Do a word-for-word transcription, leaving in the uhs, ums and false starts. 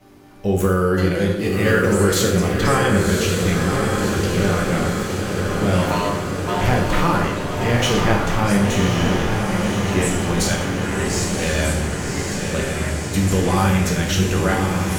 over, you know, it, it aired over a certain amount of time, and eventually came out. You know, like, uh, well, had time. They actually had time to get voice actors and like do the lines and actually direct them.